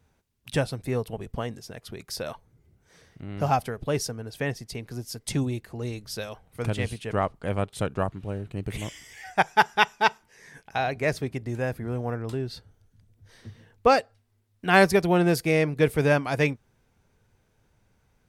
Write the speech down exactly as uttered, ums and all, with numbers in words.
Justin Fields won't be playing this next week, so mm. he'll have to replace him in his fantasy team because it's a two-week league. So for the championship, drop, if I start dropping players, can you pick them up? I guess we could do that if we really wanted to lose. But Niners got the win in this game. Good for them. I think